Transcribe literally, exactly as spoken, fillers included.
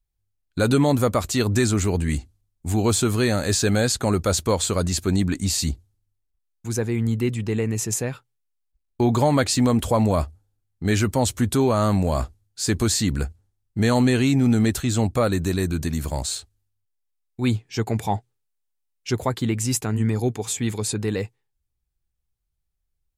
La demande va partir dès aujourd'hui. Vous recevrez un S M S quand le passeport sera disponible ici. Vous avez une idée du délai nécessaire? Au grand maximum trois mois, mais je pense plutôt à un mois. C'est possible. Mais en mairie, nous ne maîtrisons pas les délais de délivrance. Oui, je comprends. Je crois qu'il existe un numéro pour suivre ce délai.